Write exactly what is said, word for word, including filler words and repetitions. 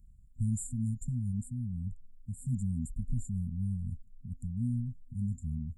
Thanks to my time forward, the Fujians propitiate war with the wheel and the drum.